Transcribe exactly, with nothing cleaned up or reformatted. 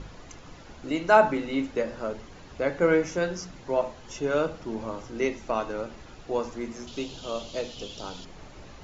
Linda believed that her decorations brought cheer to her late father, who was visiting her at the time.